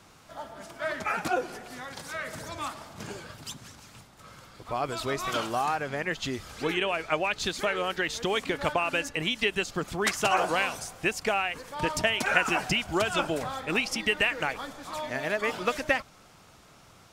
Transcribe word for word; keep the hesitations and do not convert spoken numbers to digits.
Khbabez wasting a lot of energy. Well, you know, I, I watched this fight with Andre Stoica, Khbabez, and he did this for three solid rounds. This guy, the tank, has a deep reservoir. At least he did that night. Yeah, and I mean, look at that.